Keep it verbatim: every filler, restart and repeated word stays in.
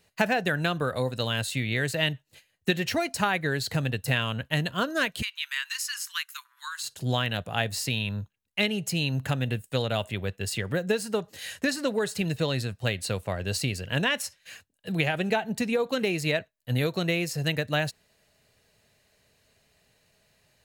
have had their number over the last few years, and the Detroit Tigers come into town, and I'm not kidding you, man, this is like the worst lineup I've seen any team come into Philadelphia with this year. This is the this is the worst team the Phillies have played so far this season, and that's, we haven't gotten to the Oakland A's yet, and the Oakland A's, I think at last